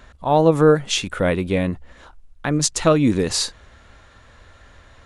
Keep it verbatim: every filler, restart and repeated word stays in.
"Oliver," she cried again, "I must tell you this."